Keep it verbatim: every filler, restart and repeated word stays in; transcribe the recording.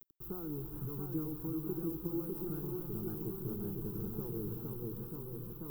do Wydziału Polityki Społecznej na naszej stronie internetowej.